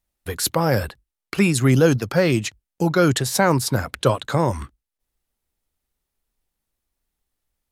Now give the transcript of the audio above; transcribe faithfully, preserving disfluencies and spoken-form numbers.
expired. Please reload the page or go to soundsnap dot com.